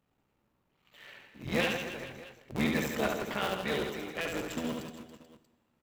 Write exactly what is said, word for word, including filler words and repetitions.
Yesterday, we discussed accountability as a tool